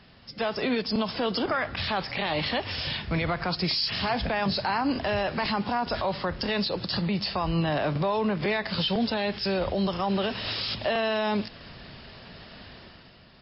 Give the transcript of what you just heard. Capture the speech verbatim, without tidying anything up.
Dat u het nog veel drukker gaat krijgen. Meneer Bakas die schuift bij ons aan. Uh, wij gaan praten over trends op het gebied van uh, wonen, werken, gezondheid uh, onder andere. Uh,